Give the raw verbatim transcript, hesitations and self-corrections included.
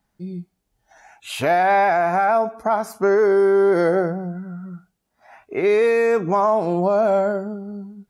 shall prosper. It won't work.